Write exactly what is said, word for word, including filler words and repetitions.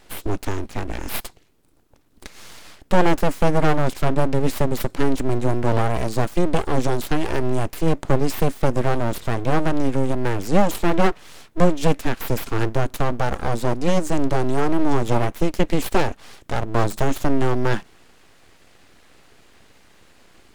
متأکد است. دولت فدرال استرالیا دویست و بیست و پنج میلیون دلار اضافی به آژانس‌های امنیتی پلیس فدرال استرالیا و نیروی مرزی استرالیا بودجه تخصیص خواهد داد تا بر آزادی زندانیان مهاجرتی که پیشتر در بازداشت نامحدود